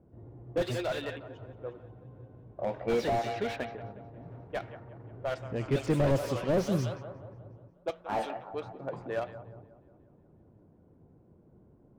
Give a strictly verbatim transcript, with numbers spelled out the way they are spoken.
Ja, die sind alle leer, die Kühlschränke, glaube ich. Okay, da. Die Kühlschränke? Ja, ja, ja. Ja, gib dir mal was zu fressen. Ich glaube, die sind größtenteils leer.